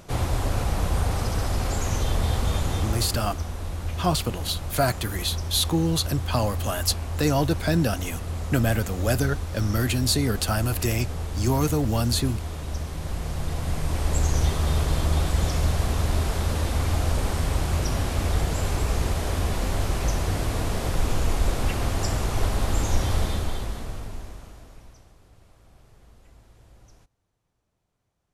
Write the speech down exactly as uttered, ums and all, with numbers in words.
When they stop, hospitals, factories, schools, and power plants, they all depend on you. No matter the weather, emergency, or time of day, you're the ones who...